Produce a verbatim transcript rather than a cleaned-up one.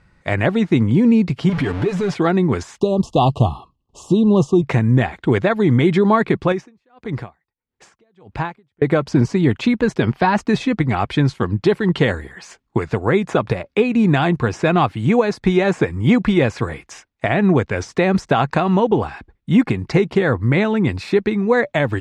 and everything you need to keep your business running with Stamps dot com. Seamlessly connect with every major marketplace and shopping cart. Schedule package pickups and see your cheapest and fastest shipping options from different carriers, with rates up to eighty-nine percent off U S P S and U P S rates. And with the Stamps dot com mobile app, you can take care of mailing and shipping wherever